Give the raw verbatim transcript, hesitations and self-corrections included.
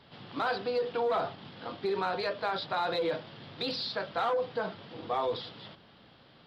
Maz bija to, kam pirmā vietā stāvēja visa tauta un valsts.